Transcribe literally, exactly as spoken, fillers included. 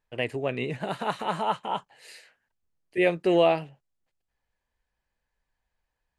ในทุกวันนี้ เตรียมตัว